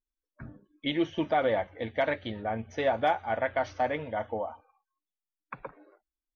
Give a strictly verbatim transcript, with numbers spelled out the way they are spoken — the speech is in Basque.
Hiru zutabeak elkarrekin lantzea da arrakastaren gakoa.